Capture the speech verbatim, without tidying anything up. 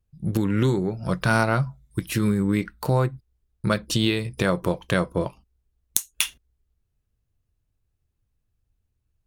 bulu otara ocung i wi koc ma tye te opok te opok.